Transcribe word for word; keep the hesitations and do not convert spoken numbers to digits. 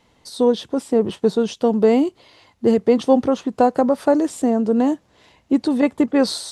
Pessoas, tipo assim, as pessoas estão bem, de repente vão para o hospital e acaba falecendo, né? E tu vê que tem pessoas.